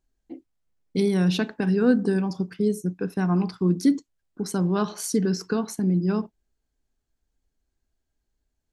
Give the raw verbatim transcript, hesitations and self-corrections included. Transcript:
Et euh, chaque période, l'entreprise peut faire un autre audit pour savoir si le score s'améliore